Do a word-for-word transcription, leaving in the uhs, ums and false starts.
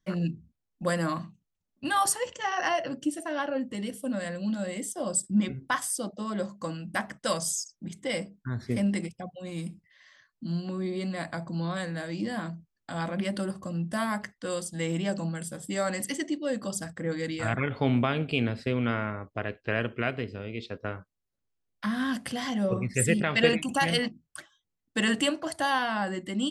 En- bueno, no, ¿sabés qué? Ah, ah, quizás agarro el teléfono de alguno de esos, me paso todos los contactos, ¿viste? Ah, sí. Gente que está muy, muy bien a- acomodada en la vida. Agarraría todos los contactos, leería conversaciones, ese tipo de cosas creo que haría. Agarrar home banking, hacer una para extraer plata y sabés que ya está. Ah, Porque claro, si haces sí. Pero el que está, transferencia, el, pero el tiempo está detenido.